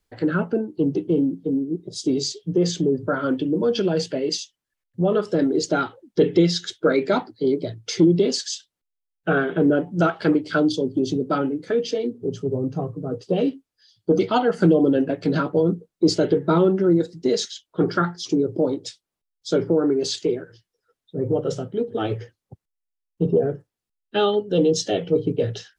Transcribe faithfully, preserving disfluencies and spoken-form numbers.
can happen in, the, in, in it's these disks move around in the moduli space. One of them is that the disks break up and you get two disks, uh, and that, that can be cancelled using a bounding cochain, which we won't talk about today. But the other phenomenon that can happen is that the boundary of the disks contracts to a point, so forming a sphere. So like, what does that look like? If you have L, then instead what you get